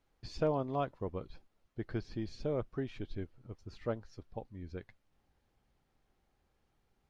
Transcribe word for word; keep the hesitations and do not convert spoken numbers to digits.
He's so unlike Robert because he's so appreciative of the strengths of pop music.